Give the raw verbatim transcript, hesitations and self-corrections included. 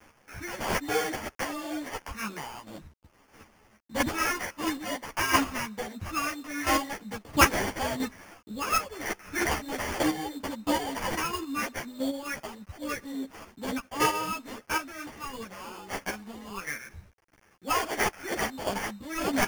Christmas is coming. The past few weeks I have been pondering the question, why does Christmas seem to be so much more important than all the other holidays of the year? Why does Christmas bring